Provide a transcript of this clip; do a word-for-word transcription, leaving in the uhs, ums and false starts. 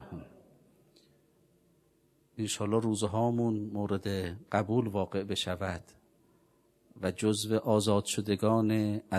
انشالله روزهامون مورد قبول واقع بشود و جزو آزاد شدگان